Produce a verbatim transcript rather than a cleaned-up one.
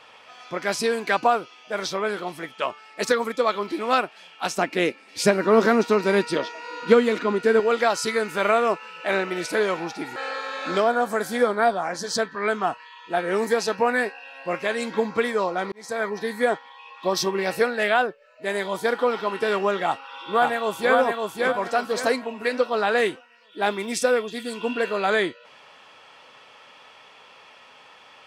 porque ha sido incapaz de resolver el conflicto. Este conflicto va a continuar hasta que se reconozcan nuestros derechos. Y hoy el comité de huelga sigue encerrado en el Ministerio de Justicia. No han ofrecido nada, ese es el problema. La denuncia se pone porque han incumplido la ministra de Justicia con su obligación legal de negociar con el comité de huelga. No ha negociado, no ha negociado y por tanto está incumpliendo con la ley. La ministra de Justicia incumple con la ley.